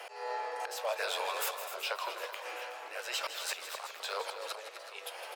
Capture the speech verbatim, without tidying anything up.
Es war der Sohn von Jacob, der sich auf sie fragte, um sein Lied